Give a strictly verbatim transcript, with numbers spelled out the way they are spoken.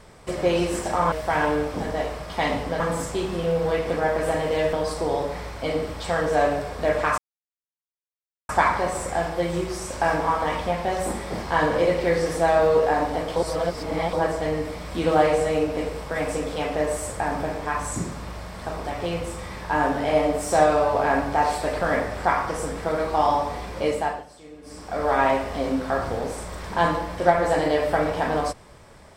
Based on from the Kent, I'm speaking with the representative of the school in terms of their past practice of the use um, on that campus. Um, it appears as though um, the school has been utilizing the Branson campus um, for the past couple decades. Um, and so um, that's the current practice and protocol, is that the students arrive in carpools. Um, the representative from the Kent Middle